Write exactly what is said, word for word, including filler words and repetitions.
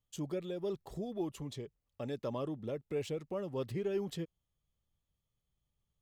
Sugar level ખૂબ ઓછું છે અને તમારું બ્લડ પ્રેશર પણ વધી રહ્યું છે.